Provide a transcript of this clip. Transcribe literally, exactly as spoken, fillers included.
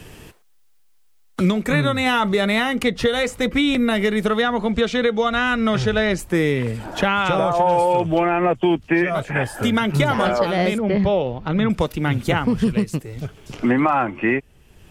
Non credo mm. ne abbia neanche Celeste Pin, che ritroviamo con piacere. Buon anno, Celeste. Ciao. Ciao, Celeste. Buon anno a tutti. Ciao, Celeste. Ti manchiamo Ciao, almeno un po'. Almeno un po' ti manchiamo, Celeste. Mi manchi?